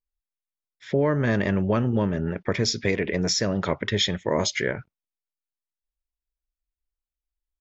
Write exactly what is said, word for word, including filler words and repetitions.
Four men and one woman participated in the sailing competition for Austria.